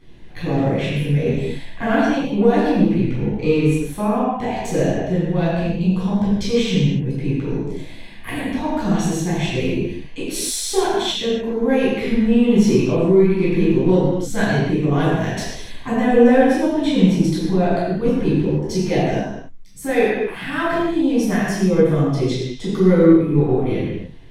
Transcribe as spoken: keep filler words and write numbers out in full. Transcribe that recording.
collaboration for me. And I think working with people is far better than working in competition with people. And in podcasts especially, it's such a great community of really good people. Well, certainly the people I've met. And there are loads of opportunities to work with people together. So how can you use that to your advantage to grow your audience?